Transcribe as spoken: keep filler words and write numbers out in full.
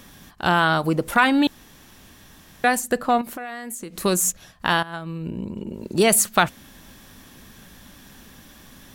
uh, with the Prime Minister at the conference. It was, um, yes,